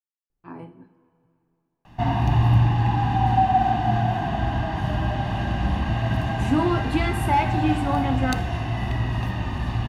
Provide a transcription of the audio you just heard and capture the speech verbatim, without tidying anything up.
Raiva. Ju, dia sete de junho já.